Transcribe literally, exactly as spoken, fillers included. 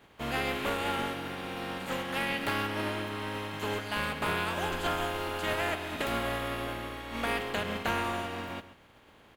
Ngày mưa dù ngày nắng, dù là bão giông trên đời, mẹ tận tao